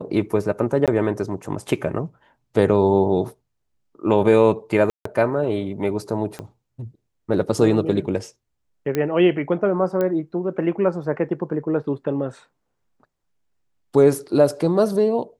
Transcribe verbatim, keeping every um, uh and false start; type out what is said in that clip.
y pues la pantalla obviamente es mucho más chica, ¿no? Pero lo veo tirado en la cama y me gusta mucho. Me la paso Ah, viendo mira, películas. qué bien. Oye, y cuéntame más, a ver, ¿y tú de películas? O sea, ¿qué tipo de películas te gustan más? Pues las que más veo